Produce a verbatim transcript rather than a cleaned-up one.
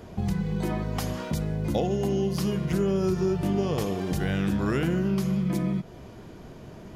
All's the joy that love can bring.